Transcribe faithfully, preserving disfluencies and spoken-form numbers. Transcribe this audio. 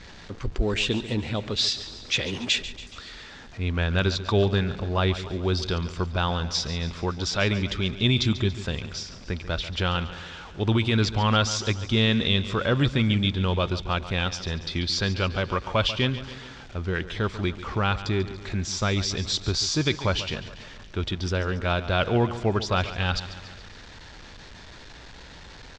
proportion and help us change. Amen. That is golden life wisdom for balance and for deciding between any two good things. Thank you, Pastor John. Well, the weekend is upon us again, and for everything you need to know about this podcast and to send John Piper a question, a very carefully crafted, concise, and specific question, go to desiringgod.org forward slash ask